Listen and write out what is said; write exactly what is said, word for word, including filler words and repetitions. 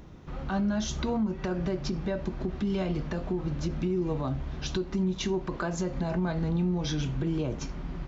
А на что мы тогда тебя покупляли, такого дебилова, что ты ничего показать нормально не можешь, блядь?